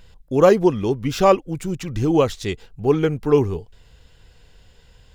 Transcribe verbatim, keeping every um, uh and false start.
ওরাই বলল বিশাল উঁচু উঁচু ঢেউ আসছে, বললেন প্রৌঢ়